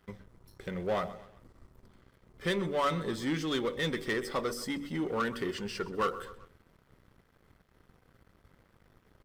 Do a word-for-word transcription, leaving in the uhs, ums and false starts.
pin one. Pin one is usually what indicates how the C P U orientation should work.